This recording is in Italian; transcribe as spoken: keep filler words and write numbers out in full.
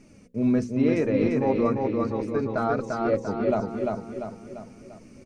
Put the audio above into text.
un mestiere, un modo anche di sostentarsi, ecco, là, là, là, là.